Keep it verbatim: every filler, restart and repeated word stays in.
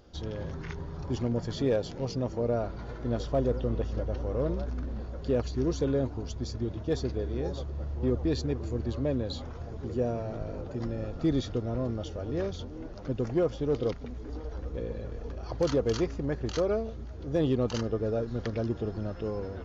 της νομοθεσίας όσον αφορά την ασφάλεια των ταχυμεταφορών και αυστηρούς ελέγχους στις ιδιωτικές εταιρείες, οι οποίες είναι επιφορτισμένες για την τήρηση των κανόνων ασφαλείας με τον πιο αυστηρό τρόπο. Ε, από ό,τι απεδείχθη μέχρι τώρα δεν γινόταν με τον, με τον καλύτερο δυνατό